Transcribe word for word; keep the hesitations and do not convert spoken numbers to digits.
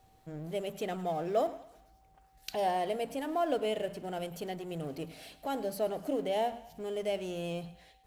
le metti in ammollo. Eh, le metti in ammollo per tipo una ventina di minuti. Quando sono crude, eh, non le devi